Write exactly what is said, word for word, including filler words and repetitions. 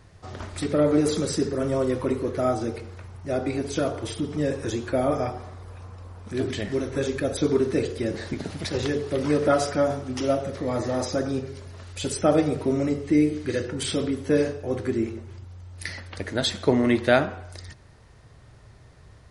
Připravili jsme si pro něho několik otázek. Já bych je třeba postupně říkal a vy Dobře. budete říkat, co budete chtět. Takže první otázka by byla taková zásadní. Představení komunity, kde působíte, od kdy? Tak naše komunita